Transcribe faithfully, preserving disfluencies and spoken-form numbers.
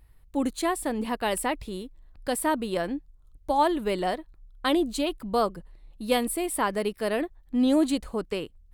पुढच्या संध्याकाळसाठी Kasabian, Paul velar आणि जेक बग यांचे सादरीकरण नियोजित होते.